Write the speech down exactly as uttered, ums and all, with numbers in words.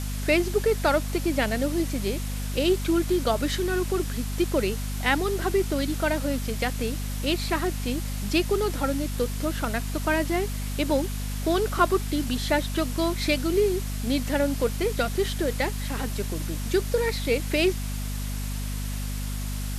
ফেসবুকের তরফ থেকে জানানো হয়েছে যে এই টুলটি গবেষণার উপর ভিত্তি করে এমনভাবে তৈরি করা হয়েছে যাতে এর সাহায্যে যে কোনো ধরনের তথ্য শনাক্ত করা যায় এবং কোন খবরটি বিশ্বাসযোগ্য সেগুলি নির্ধারণ করতে যথেষ্ট এটা সাহায্য করবে। যুক্তরাষ্ট্রের ফেস